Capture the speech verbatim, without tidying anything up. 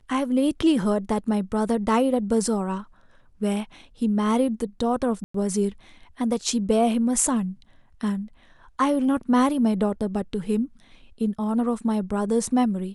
I have lately heard that my brother died at Basora, where he married the daughter of the Wazir, and that she bare him a son. And I will not marry my daughter but to him, in honor of my brother's memory.